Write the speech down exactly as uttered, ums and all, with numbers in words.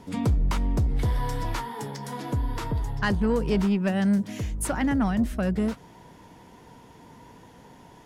Hallo ihr Lieben, zu einer neuen Folge